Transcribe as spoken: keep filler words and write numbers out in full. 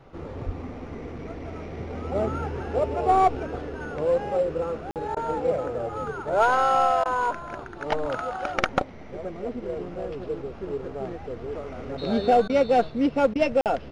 Michał, biegasz, Michał, biegasz!